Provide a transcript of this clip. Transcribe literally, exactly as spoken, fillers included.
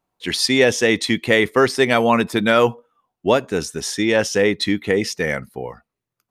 Your C S A two K. First thing I wanted to know, what does the C S A two K stand for?